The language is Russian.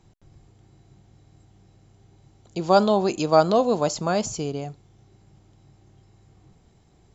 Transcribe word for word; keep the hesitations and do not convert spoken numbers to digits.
ивановы ивановы восьмая серия